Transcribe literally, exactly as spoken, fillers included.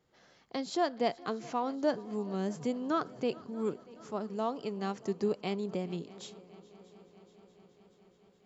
ensured that unfounded rumours did not take root for long enough to do any damage